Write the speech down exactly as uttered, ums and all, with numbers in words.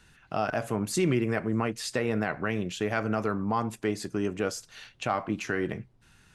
uh, F O M C meeting that we might stay in that range. So you have another month basically of just choppy trading.